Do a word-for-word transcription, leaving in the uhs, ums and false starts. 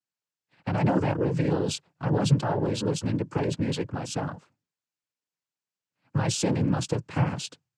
And I know that reveals I wasn't always listening to praise music myself. My sinning must have passed,